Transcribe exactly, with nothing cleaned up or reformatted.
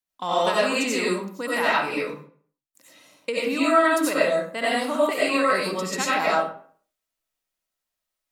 all that we do without you. If you are on Twitter, then I hope that you are able to check out